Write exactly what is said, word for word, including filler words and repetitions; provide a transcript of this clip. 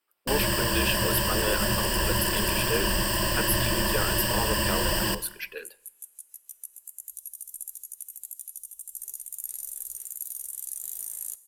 Ursprünglich aus Mangel an Konkurrenz eingestellt, hat sich Lydia als wahre Perle herausgestellt.